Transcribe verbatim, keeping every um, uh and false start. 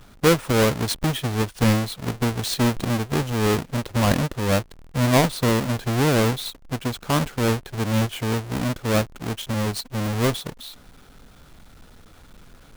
Therefore, the species of things would be received individually into my intellect, and also into yours, which is contrary to the nature of the intellect which knows universals.